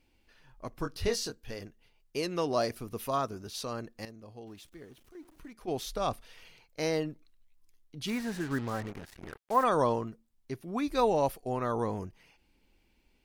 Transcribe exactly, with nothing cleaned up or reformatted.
a participant in the life of the Father, the Son, and the Holy Spirit. It's pretty pretty cool stuff. And Jesus is reminding us here, on our own, if we go off on our own